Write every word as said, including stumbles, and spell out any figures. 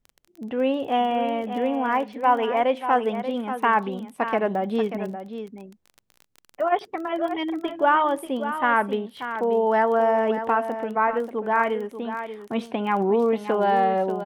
Dream, é, Dreamlight Valley era de fazendinha, sabe? Só que era da Disney. Eu acho que é mais ou menos igual, assim, sabe? Tipo, ela e passa por vários lugares, assim, onde tem a Úrsula,